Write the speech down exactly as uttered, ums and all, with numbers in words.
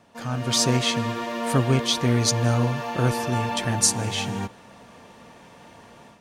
Conversation for which there is no earthly translation.